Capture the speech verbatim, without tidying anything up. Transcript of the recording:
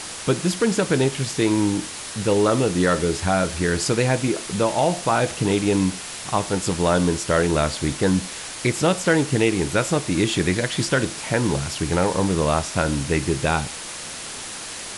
But this brings up an interesting dilemma the Argos have here. So they had the, the all five Canadian offensive linemen starting last week, and it's not starting Canadians. That's not the issue. They actually started ten last week, and I don't remember the last time they did that.